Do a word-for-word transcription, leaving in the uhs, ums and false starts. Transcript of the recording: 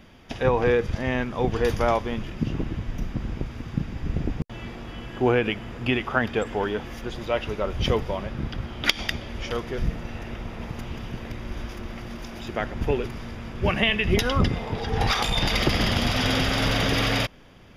L-head and overhead valve engines. Go ahead and get it cranked up for you. This has actually got a choke on it. Choke it. See if I can pull it one-handed here.